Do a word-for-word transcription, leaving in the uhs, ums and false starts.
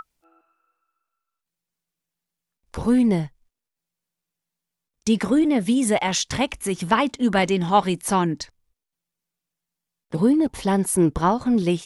Grüne. Die grüne Wiese erstreckt sich weit über den Horizont. Grüne Pflanzen brauchen Licht.